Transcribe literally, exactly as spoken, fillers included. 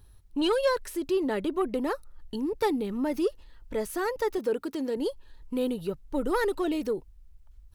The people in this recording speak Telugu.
న్యూయార్క్ సిటీ నడిబొడ్డున ఇంత నెమ్మది, ప్రశాంతత దొరుకుతుందని నేను ఎప్పుడూ అనుకోలేదు!